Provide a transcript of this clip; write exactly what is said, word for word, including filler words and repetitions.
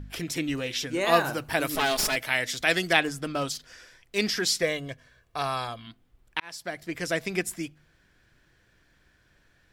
continuation yeah. of the pedophile psychiatrist. I think that is the most interesting um, aspect, because I think it's the